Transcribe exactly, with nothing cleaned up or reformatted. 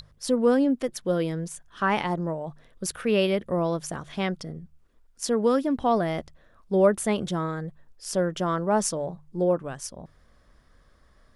Sir William Fitzwilliams, High Admiral, was created Earl of Southampton. Sir William Paulet, Lord Saint John, Sir John Russell, Lord Russell.